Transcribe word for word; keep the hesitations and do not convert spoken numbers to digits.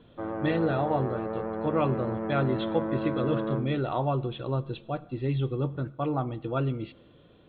Meeleavaldajad on korraldanud peale Skopjes igal õhtul meeleavaldusi alates patiseisuga lõppenud parlamendivalimist.